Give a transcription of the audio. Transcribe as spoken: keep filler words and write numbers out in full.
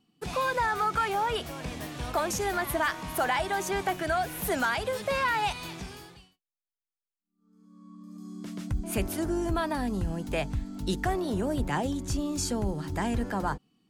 コーナーもご用意。今週末はソライロ住宅のスマイルフェアへ。接遇マナーにおいていかに良い第一印象を与えるかは